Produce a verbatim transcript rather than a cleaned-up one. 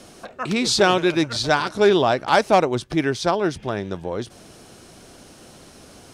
He sounded exactly like, I thought it was Peter Sellers playing the voice.